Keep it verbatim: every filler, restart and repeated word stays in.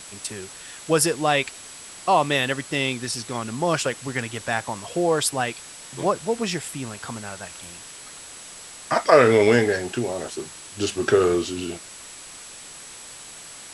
to? Was it like, oh man, everything, this is going to mush, like we're going to get back on the horse? Like, what what was your feeling coming out of that game? I thought it was going to win game two, honestly, just because